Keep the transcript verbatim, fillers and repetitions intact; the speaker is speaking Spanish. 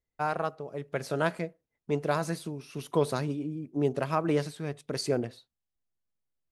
cada rato el personaje mientras hace sus sus cosas y, y mientras habla y hace sus expresiones.